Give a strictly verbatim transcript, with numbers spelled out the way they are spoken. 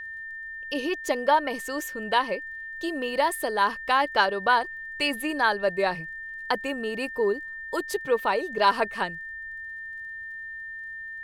ਇਹ ਚੰਗਾ ਮਹਿਸੂਸ ਹੁੰਦਾ ਹੈ ਕੀ ਮੇਰਾ ਸਲਾਹਕਾਰ ਕਾਰੋਬਾਰ ਤੇਜ਼ੀ ਨਾਲ ਵਧਿਆ ਹੈ, ਅਤੇ ਮੇਰੇ ਕੋਲ ਉੱਚ ਪ੍ਰੋਫਾਈਲ ਗ੍ਰਾਹਕ ਹਨ।